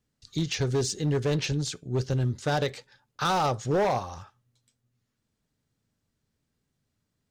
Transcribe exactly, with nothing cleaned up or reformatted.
each of his interventions with an emphatic "Au revoir!"